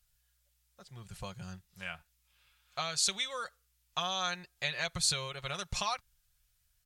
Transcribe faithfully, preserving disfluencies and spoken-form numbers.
let's move the fuck on. Yeah. Uh, so we were on an episode of another pod.